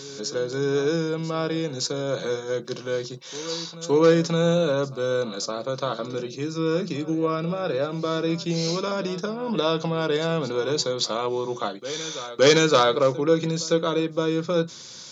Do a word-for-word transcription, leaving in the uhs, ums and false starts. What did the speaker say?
ስለዝማሬ ንሰግድ ለኪ ሶበይትነ በመጽሐፈ ተአምርኪ ህዝበኪ ጉዋን ማርያም ባረኪ ወላዲተ አምላክ ማርያም እንበለ ሰብሳብ ወሩካቢ በይነዛ አቅረኩ ለኪ ንስተቃለ ይባየፈት